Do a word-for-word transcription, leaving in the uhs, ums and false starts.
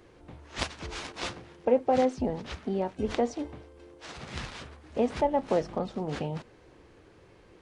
Preparación y aplicación. Esta la puedes consumir en